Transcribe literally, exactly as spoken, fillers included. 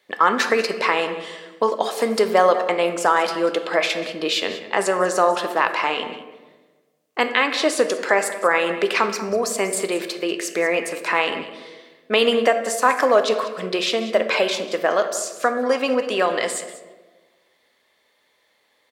Untreated pain will often develop an anxiety or depression condition as a result of that pain. An anxious or depressed brain becomes more sensitive to the experience of pain, meaning that the psychological condition that a patient develops from living with the illness